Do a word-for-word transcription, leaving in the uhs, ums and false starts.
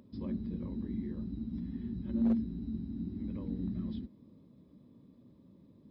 selected over here, and then middle mouse